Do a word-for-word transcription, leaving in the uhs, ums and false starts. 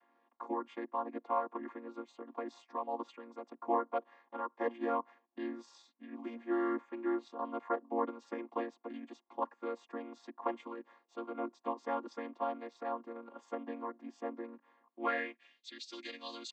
chord shape on a guitar, put your fingers in a certain place, strum all the strings, that's a chord. But an arpeggio is you leave your fingers on the fretboard in the same place, but you just pluck the strings sequentially, so the notes don't sound at the same time, they sound in an ascending or descending way, so you're still getting all those